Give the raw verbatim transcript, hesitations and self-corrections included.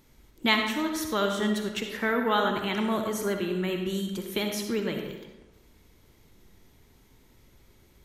Natural explosions which occur while an animal is living may be defense-related.